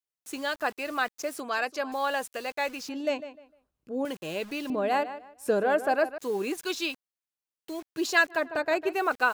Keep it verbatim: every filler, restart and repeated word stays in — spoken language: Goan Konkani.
मिक्सिंगाखातीर मातशें सुमाराचें मोल आसतलें काय दिशिल्लें, पूण हें बिल म्हळ्यार सरळसरळ चोरीच कशी! तूं पिश्यांत काडटा काय कितें म्हाका?